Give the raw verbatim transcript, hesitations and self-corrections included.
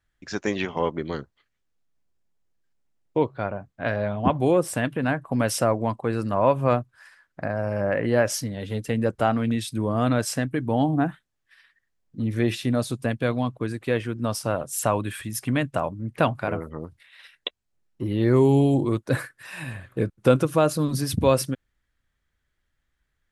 O que você tem de hobby, mano? Pô, cara, é uma boa sempre, né? Começar alguma coisa nova. É, e assim, a gente ainda tá no início do ano, é sempre bom, né? Investir nosso tempo em alguma coisa que ajude nossa saúde física e mental. Então, cara, Aham. eu, eu, t- eu tanto faço uns esportes